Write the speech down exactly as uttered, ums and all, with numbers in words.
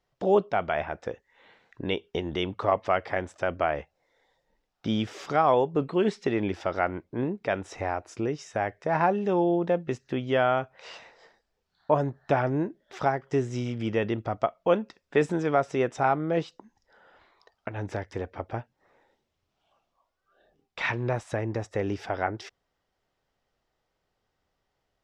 Brot dabei hatte. Nee, in dem Korb war keins dabei. Die Frau begrüßte den Lieferanten ganz herzlich, sagte, »Hallo, da bist du ja.« Und dann fragte sie wieder den Papa, »Und, wissen Sie, was Sie jetzt haben möchten?« Und dann sagte der Papa, »Kann das sein, dass der Lieferant